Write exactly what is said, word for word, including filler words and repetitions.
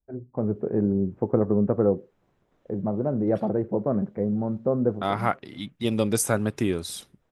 el concepto, el foco de la pregunta, pero es más grande. Y aparte hay fotones, que hay un montón de fotones. Ajá, ¿y, y en dónde están metidos?